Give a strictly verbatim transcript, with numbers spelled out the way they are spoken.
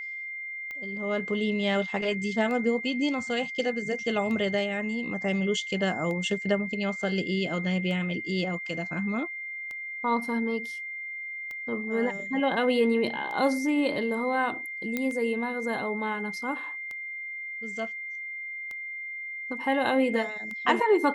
اللي هو البوليميا والحاجات دي، فاهمة؟ بي- هو بيدي نصايح كده بالذات للعمر ده، يعني ما تعملوش كده، او شوفي ده ممكن يوصل لايه، او ده بيعمل ايه او كده، فاهمة؟ اه فهماكي. طب لا ف- حلو قوي، يعني قصدي اللي هو ليه زي مغزى او معنى، صح؟ بالظبط. طب حلو قوي ده. فحلو. عارفة